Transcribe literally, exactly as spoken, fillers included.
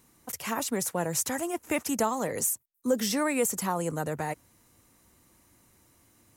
cashmere sweater starting at fifty dollars. Luxurious Italian leather bag.